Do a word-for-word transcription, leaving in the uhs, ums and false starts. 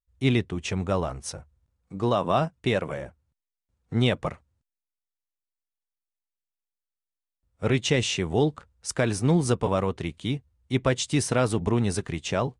и летучем голландце. Глава первая. Днепр. Рычащий волк скользнул за поворот реки, и почти сразу Бруни закричал,